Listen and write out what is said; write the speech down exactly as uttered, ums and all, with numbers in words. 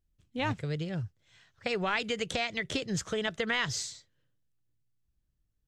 Yeah. Heck of a deal. Okay, why did the cat and her kittens clean up their mess?